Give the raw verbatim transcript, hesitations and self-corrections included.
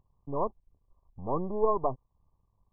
নত মন্দিৰৰ